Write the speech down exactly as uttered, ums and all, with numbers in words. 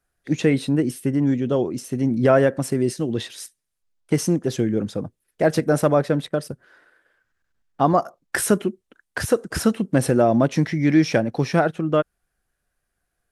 üç ay içinde istediğin vücuda o istediğin yağ yakma seviyesine ulaşırsın. Kesinlikle söylüyorum sana. Gerçekten sabah akşam çıkarsa. Ama kısa tut. Kısa kısa tut mesela ama çünkü yürüyüş yani koşu her türlü daha